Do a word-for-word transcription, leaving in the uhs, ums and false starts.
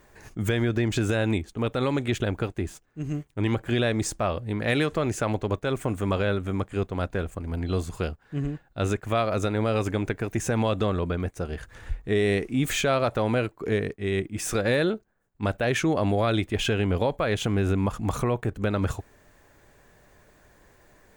והם יודעים שזה אני. זאת אומרת, אני לא מגיש להם כרטיס. אני מקריא להם מספר. אם אין לי אותו, אני שם אותו בטלפון ומראה ומקריא אותו מהטלפון, אם אני לא זוכר. אז זה כבר, אז אני אומר, אז גם את הכרטיסי מועדון לא באמת צריך. אי אפשר, אתה אומר, ישראל, מתישהו אמורה להתיישר עם אירופה, יש שם איזו מחלוקת בין המחוקקים.